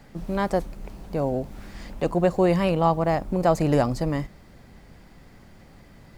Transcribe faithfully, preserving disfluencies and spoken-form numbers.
น่าจะเดี๋ยวเดี๋ยวกูไปคุยให้อีกรอบก็ได้มึงจะเอาสีเหลืองใช่ไหม